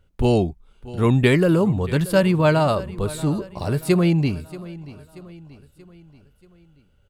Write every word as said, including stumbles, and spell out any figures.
పో, రెండేళ్లలో మొదటిసారి ఇవాళ్ళ బస్సు ఆలస్యం అయింది.